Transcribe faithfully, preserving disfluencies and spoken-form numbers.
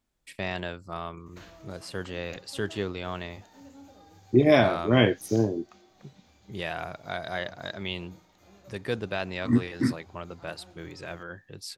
fan of um Sergio Sergio Leone. Yeah, um, right. Same. Yeah, I, I I mean, The Good, the Bad, and the Ugly is like one of the best movies ever. It's